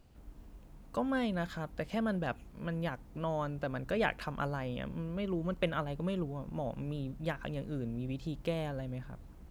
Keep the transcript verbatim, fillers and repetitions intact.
ก็ไม่นะครับแต่แค่มันแบบมันอยากนอนแต่มันก็อยากทำอะไรอ่ะไม่รู้มันเป็นอะไรก็ไม่รู้หมอมีอยากอย่างอื่นมีวิธีแก้อะไรไหมครับ